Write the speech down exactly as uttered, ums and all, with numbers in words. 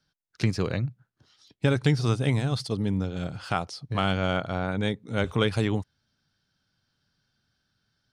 Klinkt heel eng. Ja, dat klinkt altijd eng hè, als het wat minder uh, gaat. Ja. Maar uh, uh, nee, uh, collega Jeroen